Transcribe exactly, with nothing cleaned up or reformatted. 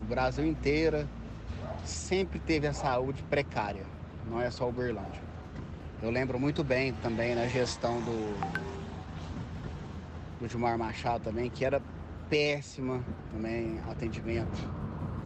O Brasil inteiro sempre teve a saúde precária, não é só Uberlândia. Eu lembro muito bem também na gestão do, do Gilmar Machado também, que era péssima também atendimento.